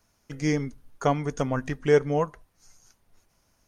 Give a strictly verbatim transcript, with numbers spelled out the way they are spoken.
Will the game come with a multiplayer mode?